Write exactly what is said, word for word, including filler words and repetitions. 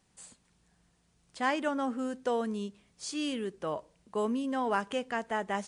茶色の封筒にシールとゴミの分け方出し